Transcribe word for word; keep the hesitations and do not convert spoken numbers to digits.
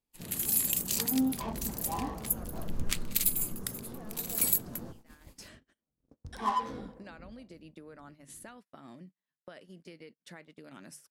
Not only did he do it on his cell phone, but he did it, tried to do it on a